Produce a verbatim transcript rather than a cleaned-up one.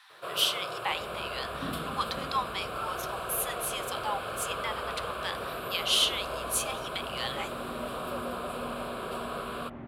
是一百亿美元。如果推动美国从四 G 走到五 G， 那它的成本也是一千亿美元来